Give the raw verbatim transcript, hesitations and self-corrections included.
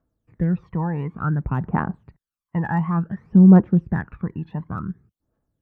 their stories on the podcast, and I have so much respect for each of them.